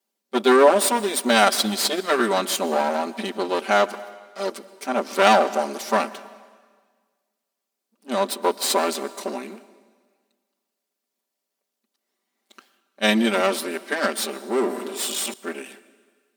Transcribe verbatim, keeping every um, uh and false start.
But there are also these masks, and you see them every once in a while on people that have a kind of valve on the front. You know, it's about the size of a coin. And, you know, has the appearance that, whoa, this is a pretty